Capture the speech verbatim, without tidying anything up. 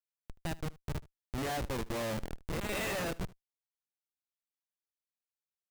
Never will. Yeah.